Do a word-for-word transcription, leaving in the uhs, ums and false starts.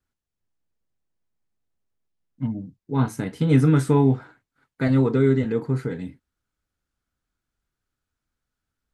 嗯，哇塞，听你这么说，我感觉我都有点流口水了。